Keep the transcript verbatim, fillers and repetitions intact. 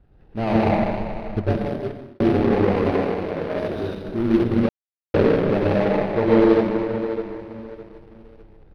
Now, the best is